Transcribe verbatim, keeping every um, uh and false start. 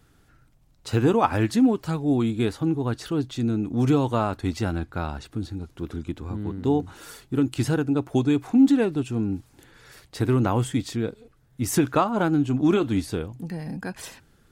제대로 알지 못하고 이게 선거가 치러지는 우려가 되지 않을까 싶은 생각도 들기도 하고 음. 또 이런 기사라든가 보도의 품질에도 좀 제대로 나올 수 있을, 있을까라는 좀 우려도 있어요. 네, 그러니까